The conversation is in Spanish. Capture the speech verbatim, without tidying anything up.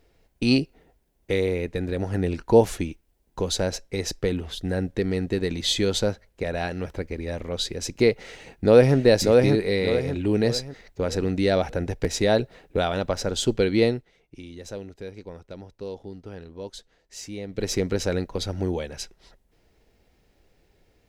Y eh, tendremos en el coffee cosas espeluznantemente deliciosas que hará nuestra querida Rosy. Así que no dejen de asistir no dejen, eh, no dejen, el lunes, no dejen, que va a ser un día bastante especial. Lo van a pasar súper bien. Y ya saben ustedes que cuando estamos todos juntos en el box, siempre, siempre salen cosas muy buenas.